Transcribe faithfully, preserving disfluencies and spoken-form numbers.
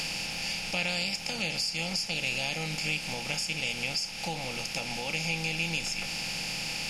Para esta versión se agregaron ritmos brasileños como los tambores en el inicio.